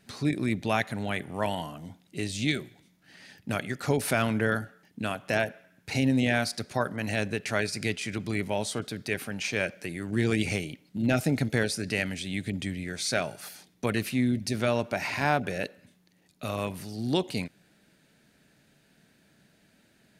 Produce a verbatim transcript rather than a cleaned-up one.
completely black and white wrong is you, not your co-founder, not that pain in the ass department head that tries to get you to believe all sorts of different shit that you really hate. Nothing compares to the damage that you can do to yourself. But if you develop a habit of looking